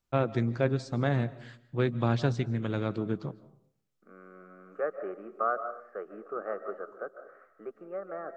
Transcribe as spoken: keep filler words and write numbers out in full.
दिन का जो समय है वो एक भाषा सीखने में लगा दोगे तो? हम्म, यार तेरी बात सही तो है कुछ हद तक, लेकिन यार मैं